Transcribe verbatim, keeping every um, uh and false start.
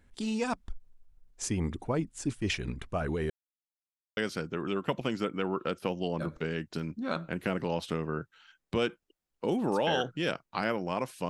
Yep, seemed quite sufficient by way of... Like I said, there, there were a couple things that, that, were, that felt a little yeah. underbaked and, yeah. and kind of glossed over. But overall, yeah, I had a lot of fun.